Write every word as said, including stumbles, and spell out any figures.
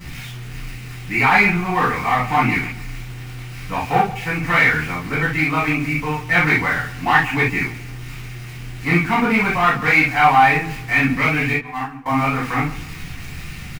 The eyes of the world are upon you. The hopes and prayers of liberty-loving people everywhere march with you. In company with our brave allies and brothers in arms on other fronts,